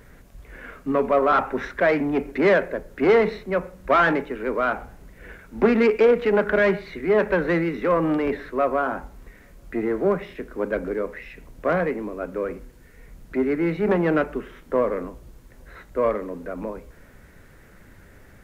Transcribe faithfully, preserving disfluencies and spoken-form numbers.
Но была, пускай не пета, песня в памяти жива. Были эти на край света завезенные слова. Перевозчик, водогребщик, парень молодой, перевези меня на ту сторону, сторону домой.